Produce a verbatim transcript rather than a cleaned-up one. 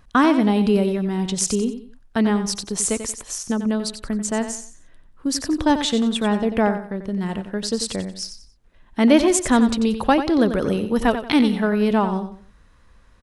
"I have an idea, Your Majesty," announced the sixth snub-nosed princess, whose complexion was rather darker than that of her sisters. "And it has come to me quite deliberately, without any hurry at all.